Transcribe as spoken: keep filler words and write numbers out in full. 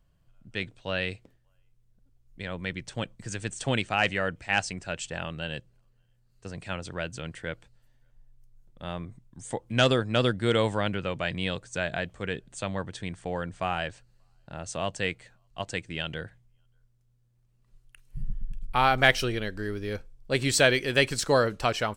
big play. You know, maybe twenty, because if it's twenty-five yard passing touchdown, then it doesn't count as a red zone trip. Um, for another another good over under though by Neil, because I'd put it somewhere between four and five. Uh, so I'll take I'll take the under. I'm actually going to agree with you. Like you said, they could score a touchdown